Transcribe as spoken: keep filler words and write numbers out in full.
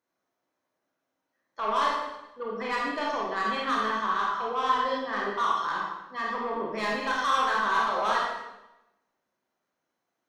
แต่ว่าหนูพยายามที่จะส่งงานให้ทันนะคะเพราะว่าเรื่องงานหรือเปล่าคะงานชมรมหนูพยายามที่จะเข้านะคะแต่ว่า